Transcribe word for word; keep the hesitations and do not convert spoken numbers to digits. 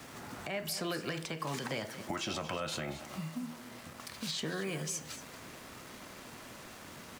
Absolutely tickled to death. Which is a blessing. Mm-hmm. It sure is.